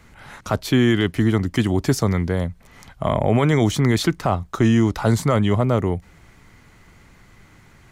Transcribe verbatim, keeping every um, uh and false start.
가치를 비교적 느끼지 못했었는데 어, 어머니가 우시는 게 싫다. 그 이유 단순한 이유 하나로